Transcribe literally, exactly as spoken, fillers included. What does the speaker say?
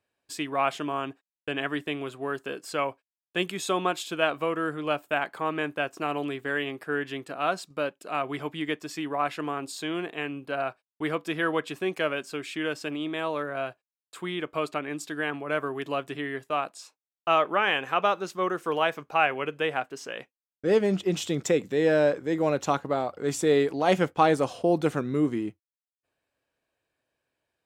see Rashomon, then everything was worth it. So thank you so much to that voter who left that comment. That's not only very encouraging to us, but uh, we hope you get to see Rashomon soon, and uh, we hope to hear what you think of it. So shoot us an email or a tweet, a post on Instagram, whatever. We'd love to hear your thoughts. Uh, Ryan, how about this voter for Life of Pi? What did they have to say? They have an interesting take. They uh they go on to talk about, they say Life of Pi is a whole different movie.